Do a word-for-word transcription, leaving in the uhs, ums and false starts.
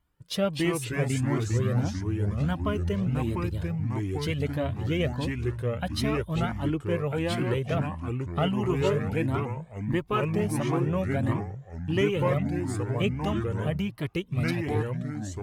ᱟᱪᱪᱷᱟ ᱵᱮᱥ ᱟᱹᱰᱤ ᱢᱚᱸᱡᱽ ᱦᱩᱭᱮᱱᱟ, ᱱᱟᱯᱟᱭ ᱛᱮᱢ ᱞᱟᱹᱭ ᱟᱹᱫᱤᱧᱟ ᱪᱮᱫ ᱞᱮᱠᱟ ᱤᱭᱟᱹᱭᱟᱠᱚ᱾ ᱟᱪᱪᱷᱟ ᱚᱱᱟ ᱟᱞᱩ ᱯᱮ ᱨᱚᱦᱚᱭᱟ ᱞᱟᱹᱭᱫᱟᱢ, ᱟᱞᱩ ᱨᱚᱦᱚᱭ ᱨᱮᱱᱟᱜ ᱵᱮᱯᱟᱨ ᱛᱮ ᱥᱟᱢᱟᱱᱱᱚ ᱜᱟᱱᱮᱢ ᱞᱟᱹᱭ ᱟᱹᱧᱟᱢ ᱮᱠᱫᱚᱢ ᱟᱹᱰᱤ ᱠᱟᱹᱴᱤᱡ ᱢᱟᱪᱷᱟᱛᱮ?